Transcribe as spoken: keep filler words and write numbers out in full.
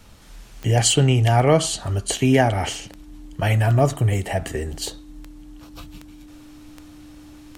Buaswn ni'n aros am y tri arall. Mae'n anodd gwneud hebddynt.